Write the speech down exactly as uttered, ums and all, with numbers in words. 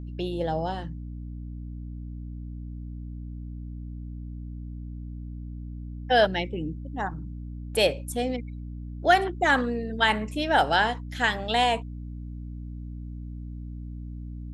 ปีแล้วอะเออหมายถึงที่ทำเจ็ดใช่ไหมอ้วนจำวันที่แบบว่าครั้งแรก